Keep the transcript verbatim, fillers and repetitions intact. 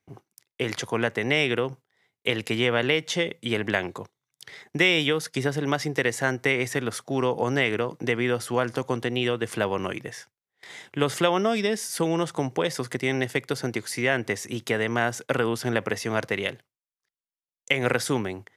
el chocolate negro, el que lleva leche y el blanco. De ellos, quizás el más interesante es el oscuro o negro debido a su alto contenido de flavonoides. Los flavonoides son unos compuestos que tienen efectos antioxidantes y que además reducen la presión arterial. En resumen,